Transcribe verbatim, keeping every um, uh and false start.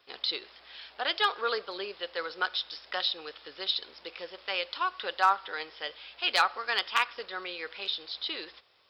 you know, tooth. But I don't really believe that there was much discussion with physicians, because if they had talked to a doctor and said, hey doc, we're going to taxidermy your patient's tooth,